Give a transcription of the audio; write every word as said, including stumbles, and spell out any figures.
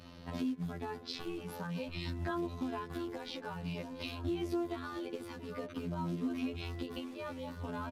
बड़ा अच्छी हिस्सा है कम खुराकी का शिकार है। ये सूरत हाल इस हकीकत के बावजूद है कि इंडिया में खुराक